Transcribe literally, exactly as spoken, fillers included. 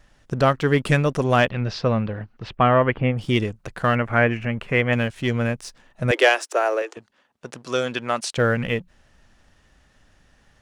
The doctor rekindled the light in the cylinder. The spiral became heated. The current of hydrogen came in in a few minutes, and the gas dilated, but the balloon did not stir an inch.